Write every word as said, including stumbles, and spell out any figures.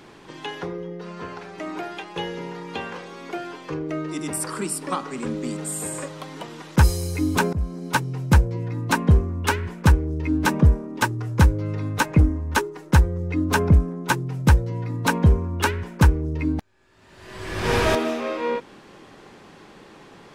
It's Chris Poppin' Beats.